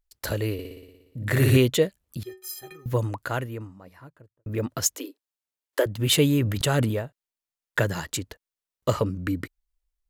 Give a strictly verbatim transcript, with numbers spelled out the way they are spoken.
स्थले गृहे च यत् सर्वं कार्यं मया कर्तव्यम् अस्ति तद्विषये विचार्य कदाचित् अहं बिभेमि।